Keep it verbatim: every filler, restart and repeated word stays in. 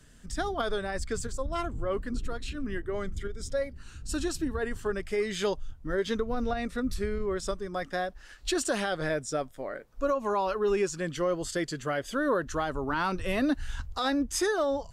You can tell why they're nice because there's a lot of road construction when you're going through the state, so just be ready for an occasional merge into one lane from two or something like that, just to have a heads up for it. But overall, it really is an enjoyable state to drive through or drive around in until